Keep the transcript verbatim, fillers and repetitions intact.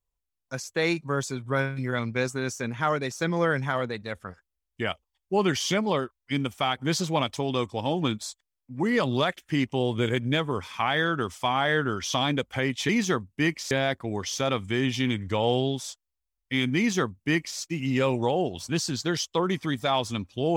estate versus running your own business, and how are they similar and how are they different? Yeah. Well, they're similar in the fact, this is what I told Oklahomans, we elect people that had never hired or fired or signed a paycheck. These are big check or set a vision and goals. And these are big C E O roles. This is, there's thirty-three thousand employees.